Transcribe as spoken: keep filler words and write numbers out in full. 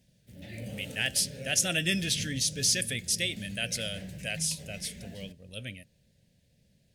I mean, that's that's not an industry specific statement. That's a that's that's the world we're living in.